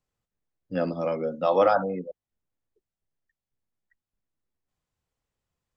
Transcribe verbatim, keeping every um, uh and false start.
يا نهار ابيض، ده عباره عن ايه ده؟